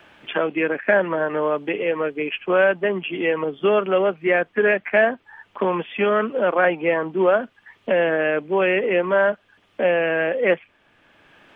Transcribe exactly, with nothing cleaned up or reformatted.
چاودێرەکانمانەوە بە ئێمە گەیشتووە دەنجی ئێمە زۆر لەوە زیاترە کە کۆمسیۆن ڕایگەیاندووە بۆیە ئێمە